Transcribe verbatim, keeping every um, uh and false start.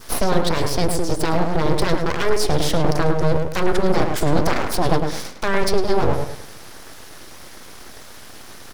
希望展现自己在网站和安全事务当中当中的主导作用。当然，今天我们